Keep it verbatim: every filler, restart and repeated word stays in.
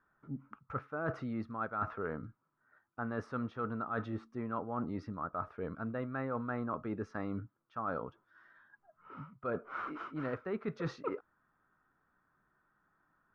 prefer to use my bathroom, and there's some children that I just do not want using my bathroom, and they may or may not be the same child. But, you know, if they could just...